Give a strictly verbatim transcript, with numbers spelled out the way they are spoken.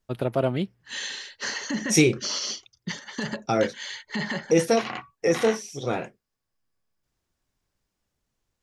¿Otra para mí? Sí, a ver, esta, esta es rara.